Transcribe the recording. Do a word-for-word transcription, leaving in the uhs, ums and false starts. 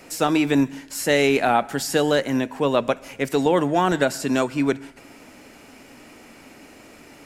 Some even say uh, Priscilla and Aquila, but if the Lord wanted us to know, he would